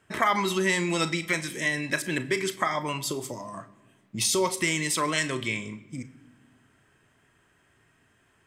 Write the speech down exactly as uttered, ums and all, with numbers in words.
Problems with him on the defensive end. That's been the biggest problem so far. You saw it today in this Orlando game. He